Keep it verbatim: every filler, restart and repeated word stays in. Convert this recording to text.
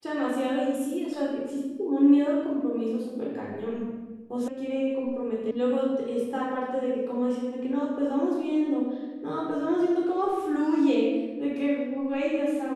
Demasiado, y sí, o sea, existe como un miedo al compromiso súper cañón. O sea, quiere comprometer. Luego t- esta parte de que como decían de que no, pues vamos viendo, no, pues vamos viendo cómo fluye, de que, güey, o sea,